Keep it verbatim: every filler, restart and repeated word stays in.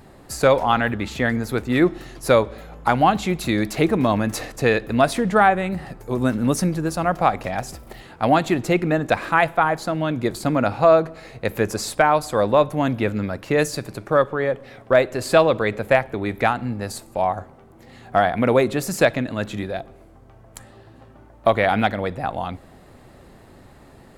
So honored to be sharing this with you. So I want you to take a moment to, unless you're driving and listening to this on our podcast, I want you to take a minute to high five someone, give someone a hug. If it's a spouse or a loved one, give them a kiss if it's appropriate, right? To celebrate the fact that we've gotten this far. All right, I'm gonna wait just a second and let you do that. Okay, I'm not gonna wait that long.